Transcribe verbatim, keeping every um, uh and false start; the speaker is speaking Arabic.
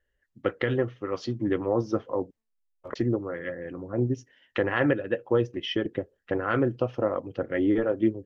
بتكلم في رصيد لموظف او رصيد لم- آه، لمهندس كان عامل اداء كويس للشركه، كان عامل طفره متغيره ليهم